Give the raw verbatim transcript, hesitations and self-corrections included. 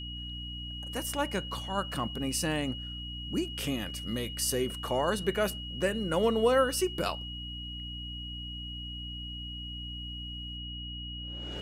That's like a car company saying, we can't make safe cars because then no one will wear a seatbelt.